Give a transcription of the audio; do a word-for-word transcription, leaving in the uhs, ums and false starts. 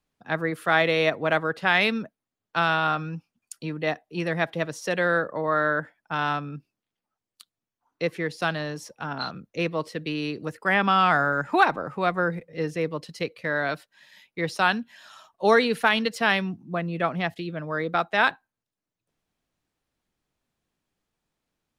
every Friday at whatever time. Um, you would either have to have a sitter or um, if your son is um, able to be with grandma or whoever, whoever is able to take care of your son, or you find a time when you don't have to even worry about that.